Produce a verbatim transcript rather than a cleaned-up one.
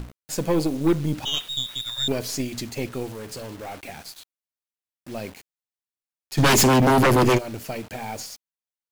I suppose it would be possible for the U F C to take over its own broadcast. Like, to basically move everything onto Fight Pass